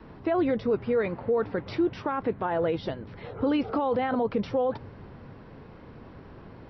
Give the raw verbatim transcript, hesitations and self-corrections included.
failure to appear in court for two traffic violations. Police called animal control